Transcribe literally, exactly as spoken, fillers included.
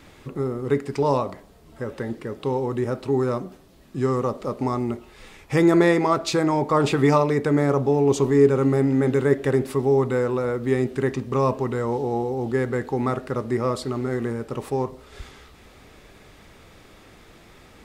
uh, riktigt lag helt enkelt. Och, och det här tror jag gör att, att man hänger med i matchen och kanske vi har lite mera boll och så vidare, men, men det räcker inte för vår del. Vi är inte tillräckligt bra på det och, och, och G B K märker att de har sina möjligheter och får